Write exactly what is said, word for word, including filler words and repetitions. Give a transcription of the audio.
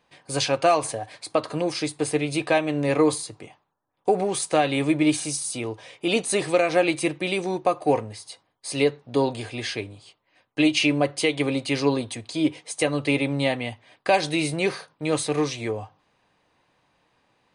Зашатался, споткнувшись посреди каменной россыпи. Оба устали и выбились из сил, и лица их выражали терпеливую покорность, след долгих лишений. Плечи им оттягивали тяжелые тюки, стянутые ремнями. Каждый из них нес ружье.